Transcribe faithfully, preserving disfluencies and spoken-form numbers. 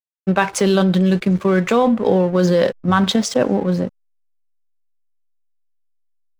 back to London looking for a job, or was it Manchester? What was it?